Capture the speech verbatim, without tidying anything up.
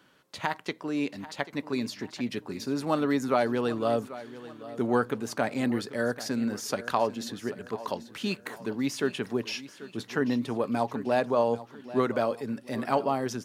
tactically and technically and strategically. So this is one of the reasons why I really love the work of this guy, Anders Ericsson, the psychologist who's written a book called Peak, the research of which was turned into what Malcolm Gladwell wrote about in, in Outliers, is